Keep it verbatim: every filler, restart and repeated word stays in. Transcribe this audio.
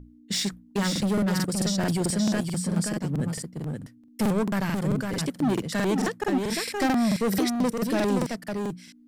Și eu n-am spus așa, eu sunt gata, eu sunt gata acum să te văd. Te rog, arată-mi. Știi cum e? Exact ca în poveștile care